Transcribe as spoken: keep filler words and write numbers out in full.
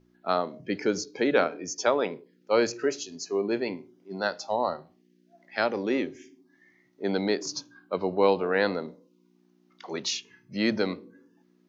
Um, because Peter is telling those Christians who are living in that time how to live in the midst of a world around them which viewed them